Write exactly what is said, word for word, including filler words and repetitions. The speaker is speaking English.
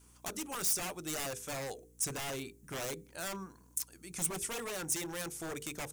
I did want to start with the A F L today, Greg, um, because we're three rounds in, round four to kick off